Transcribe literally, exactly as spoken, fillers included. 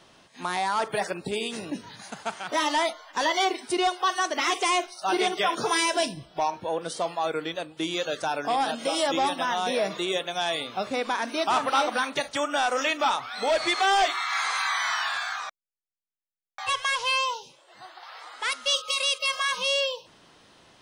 mày ơi bè cần thiên là đấy à là đây chỉ riêng ban nó từ đá trai chỉ riêng trong không ai mình bong ôn xong ở rồi lên đi rồi ra rồi lên đi bong bạn đi đi như này ok bạn đi à bắt đầuกำลังจัดจุนrồi lên vào bôi phim ơi